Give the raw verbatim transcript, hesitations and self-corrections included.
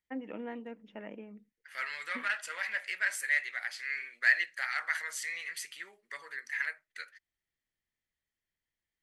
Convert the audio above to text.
عندي الاونلاين ده مش على ايام. فالموضوع بقى اتسوحنا في ايه بقى السنه دي بقى، عشان بقى لي بتاع اربع خمس سنين ام سي كيو باخد الامتحانات